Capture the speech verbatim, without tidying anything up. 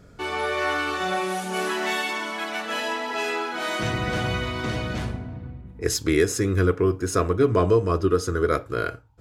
S B S Sinhala ප්‍රවෘත්ති සමග මම මధుරසන විරත්න.